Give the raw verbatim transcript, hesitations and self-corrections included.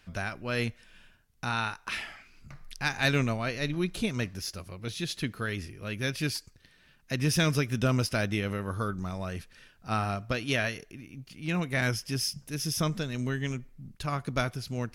that way. Uh, I, I don't know. I, I we can't make this stuff up. It's just too crazy. Like that's just it just sounds like the dumbest idea I've ever heard in my life. Uh, but yeah, you know what, guys? Just this is something, and we're gonna talk about this more